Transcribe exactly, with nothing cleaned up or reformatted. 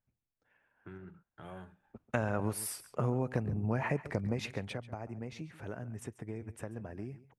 مم. اه. آه بص، هو كان واحد كان ماشي، كان شاب عادي ماشي، فلقى ان ست جايه بتسلم عليه.